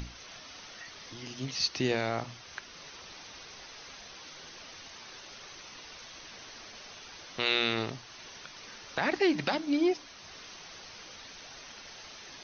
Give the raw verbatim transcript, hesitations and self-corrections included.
İlginç ya. Hmm. Neredeydi? Ben niye